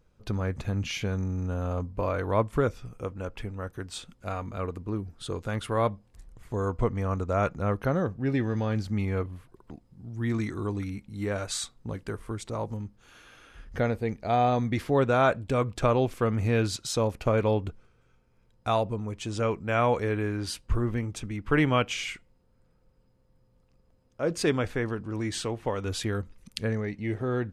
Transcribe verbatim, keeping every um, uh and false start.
to my attention uh, by Rob Frith of Neptune Records, um, out of the blue. So thanks, Rob, for putting me onto that. Now, it kind of really reminds me of really early Yes, like their first album kind of thing. Um, before that, Doug Tuttle from his self-titled album, which is out now. It is proving to be pretty much, I'd say, my favorite release so far this year. Anyway, you heard